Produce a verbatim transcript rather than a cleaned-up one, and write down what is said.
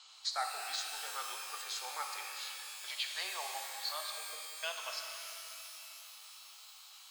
Está com o vice-governador, professor Matheus. A gente veio ao longo dos anos complicando uma